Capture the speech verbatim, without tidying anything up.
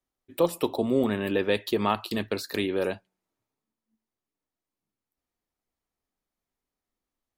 Piuttosto comune nelle vecchie macchine per scrivere.